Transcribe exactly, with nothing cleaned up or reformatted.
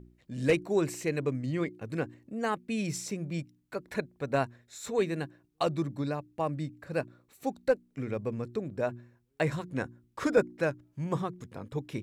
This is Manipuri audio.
ꯂꯩꯀꯣꯜ ꯁꯦꯟꯅꯕ ꯃꯤꯑꯣꯏ ꯑꯗꯨꯅ ꯅꯥꯄꯤ ꯁꯤꯡꯕꯤ ꯀꯛꯊꯠꯄꯗ ꯁꯣꯏꯗꯅ ꯑꯗꯨꯔꯒꯨꯂꯥꯞ ꯄꯥꯝꯕꯤ ꯈꯔ ꯐꯨꯛꯇꯠꯂꯨꯔꯕ ꯃꯇꯨꯡꯗ ꯑꯩꯍꯥꯛꯅ ꯈꯨꯗꯛꯇ ꯃꯍꯥꯛꯄꯨ ꯇꯥꯟꯊꯣꯛꯈꯤ ꯫